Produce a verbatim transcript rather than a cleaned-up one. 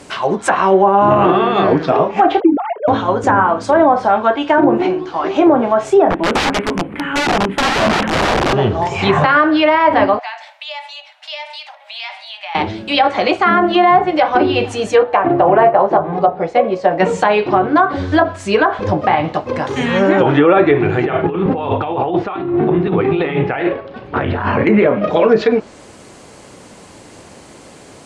口罩啊！口罩？因為出邊冇口罩，所以我上過啲交換平台，希望用我私人本同你服務交換翻嚟咯。而三 E 咧就係講緊 B F E、P F E 同 V F E 嘅，要有齊呢三 E 咧，先至可以至少隔到咧九十五個 percent 以上嘅細菌啦、粒子啦同病毒㗎。仲要咧，認明係日本貨，夠厚身，咁先為啲靚仔。哎呀，呢啲又唔講得清。